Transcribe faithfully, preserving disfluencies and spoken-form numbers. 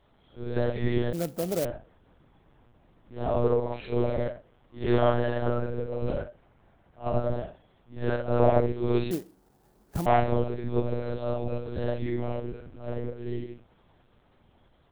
ಏನಂತಂದ್ರೆ ಯಾವುದು